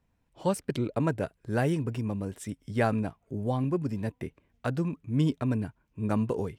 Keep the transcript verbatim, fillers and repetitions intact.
Hospital ꯑꯃꯗ ꯂꯥꯌꯦꯡꯕꯒꯤ ꯃꯃꯜꯁꯤ ꯌꯥꯝꯅ ꯋꯥꯡꯕꯕꯨꯗꯤ ꯅꯠꯇꯦ ꯑꯗꯨꯝ ꯃꯤ ꯑꯃꯅ ꯉꯝꯕ ꯑꯣꯏ꯫